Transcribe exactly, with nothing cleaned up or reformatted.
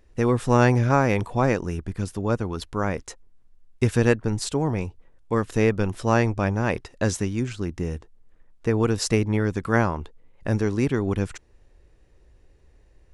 They were flying high and quietly because the weather was bright. If it had been stormy, or if they had been flying by night, as they usually did, they would have stayed nearer the ground, and their leader would have